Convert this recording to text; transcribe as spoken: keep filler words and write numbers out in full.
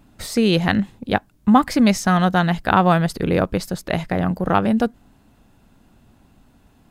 siihen. Ja maksimissaan otan ehkä avoimesta yliopistosta ehkä jonkun ravinto